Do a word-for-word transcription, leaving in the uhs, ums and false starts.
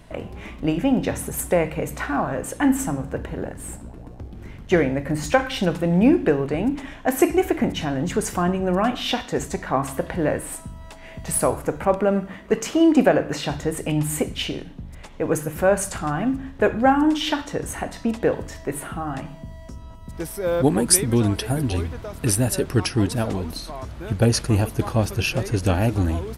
leaving just the staircase towers and some of the pillars. During the construction of the new building, a significant challenge was finding the right shutters to cast the pillars. To solve the problem, the team developed the shutters in situ. It was the first time that round shutters had to be built this high. What makes the building challenging is that it protrudes outwards. You basically have to cast the shutters diagonally